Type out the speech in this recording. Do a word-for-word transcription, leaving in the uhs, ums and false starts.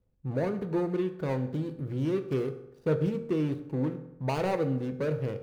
Montgomery county वीए के सभी तेईस स्कूल बाड़ाबंदी पर हैं।